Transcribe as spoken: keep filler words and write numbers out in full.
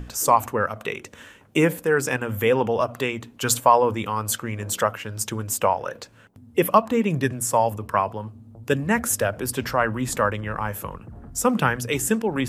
software update. If there's an available update, just follow the on-screen instructions to install it. If updating didn't solve the problem, the next step is to try restarting your iPhone. Sometimes a simple restart